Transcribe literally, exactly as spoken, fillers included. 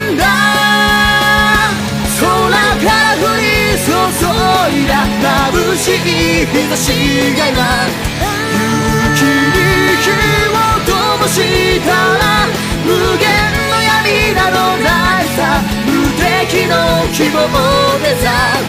空から降り注いだ眩しい日差しが今勇気に火を灯したら無限の闇などないさ無敵の希望でさ